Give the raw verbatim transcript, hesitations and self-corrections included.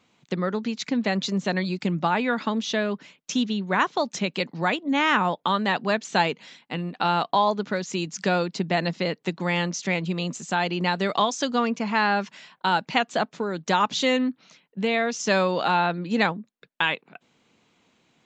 the Myrtle Beach Convention Center. You can buy your home show T V raffle ticket right now on that website, and uh, all the proceeds go to benefit the Grand Strand Humane Society. Now, they're also going to have uh, pets up for adoption there. So, um, you know, I...